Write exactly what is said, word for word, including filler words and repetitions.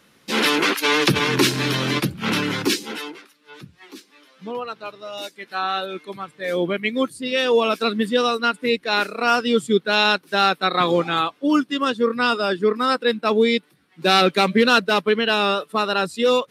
Molt bona tarda, què tal, com esteu? Benvinguts sigueu a la transmissió del Nàstic a Ràdio Ciutat de Tarragona. Última jornada, jornada trenta-vuit del campionat de Primera Federació